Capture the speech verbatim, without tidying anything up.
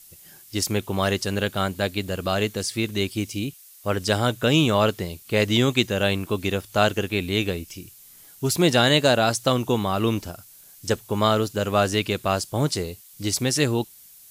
जिसमें कुमारी चंद्रकांता की दरबारी तस्वीर देखी थी और जहां कई औरतें कैदियों की तरह इनको गिरफ्तार करके ले गई थी, उसमें जाने का रास्ता उनको मालूम था। जब कुमार उस दरवाजे के पास पहुंचे जिसमें से हो